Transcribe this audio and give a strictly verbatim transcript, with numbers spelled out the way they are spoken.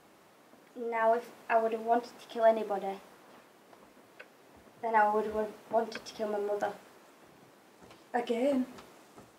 Now if I would have wanted to kill anybody, then I would have wanted to kill my mother. Again?